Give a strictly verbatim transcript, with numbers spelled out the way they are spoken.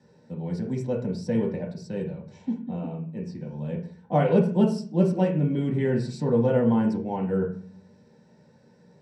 the voice. At least let them say what they have to say, though. um, N C double A. All right, let's let's let's lighten the mood here. Just sort of let our minds wander.